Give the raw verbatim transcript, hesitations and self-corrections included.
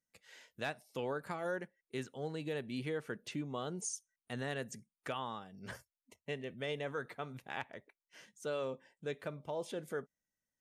That Thor card is only going to be here for two months and then it's gone and it may never come back. So the compulsion for